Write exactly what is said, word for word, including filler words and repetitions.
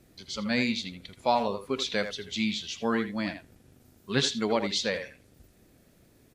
It's amazing to follow the footsteps of Jesus where he went. Listen to what he said.